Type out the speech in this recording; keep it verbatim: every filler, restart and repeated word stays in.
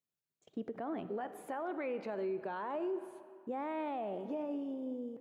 to keep it going. Let's celebrate each other, you guys. Yay. Yay.